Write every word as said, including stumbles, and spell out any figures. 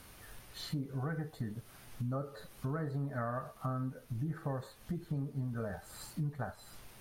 She regretted not raising her hand before speaking in class.